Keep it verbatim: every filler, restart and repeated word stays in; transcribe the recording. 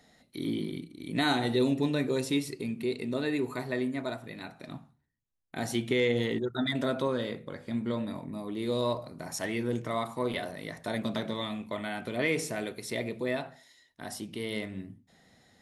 Y, y nada, llegó un punto en que vos decís en, qué, en dónde dibujás la línea para frenarte, ¿no? Así que yo también trato de, por ejemplo, me, me obligo a salir del trabajo y a, y a estar en contacto con, con la naturaleza, lo que sea que pueda. Así que...